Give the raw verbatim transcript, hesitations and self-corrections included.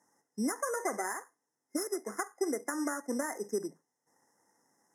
nafa nafa ba heedi ko hakkunde Tambacounda e Kédougou